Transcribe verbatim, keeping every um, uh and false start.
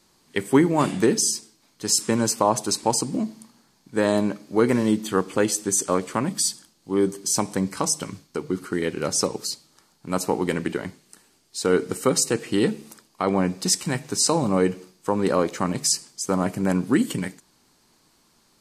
If we want this to spin as fast as possible, then we're going to need to replace this electronics with something custom that we've created ourselves. And that's what we're going to be doing. So the first step here, I want to disconnect the solenoid from the electronics so that I can then reconnect.